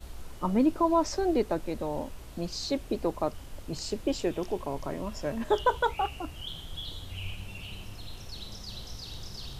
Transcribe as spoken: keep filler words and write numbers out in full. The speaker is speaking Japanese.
アメリカは住んでたけど、ミシシッピとか、ミシシッピ州どこかわかります？